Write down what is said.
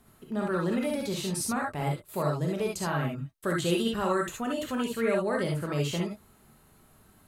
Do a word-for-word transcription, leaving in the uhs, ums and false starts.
number limited edition smart bed for a limited time. For J D Power twenty twenty-three award information,